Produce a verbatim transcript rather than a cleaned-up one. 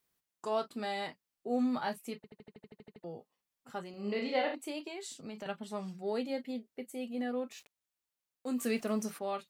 geht man um, als die Person, die quasi nicht in dieser Beziehung ist, mit einer Person, die in diese Beziehung reinrutscht und so weiter und so fort.